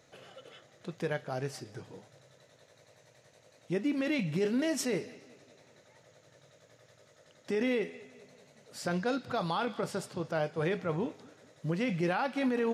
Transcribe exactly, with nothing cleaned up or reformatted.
तो तेरा कार्य सिद्ध हो। यदि मेरे गिरने से तेरे संकल्प का मार्ग प्रशस्त होता है तो हे प्रभु, मुझे गिरा के मेरे